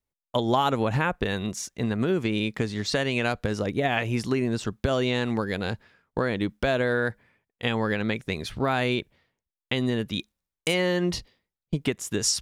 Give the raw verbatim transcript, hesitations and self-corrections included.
a lot of what happens in the movie, because you're setting it up as like, yeah, he's leading this rebellion. We're gonna we're gonna do better, and we're gonna make things right. And then at the end, he gets this